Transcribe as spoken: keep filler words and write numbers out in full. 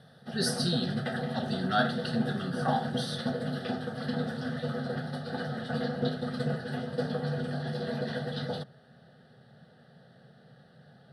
This team of the United Kingdom and France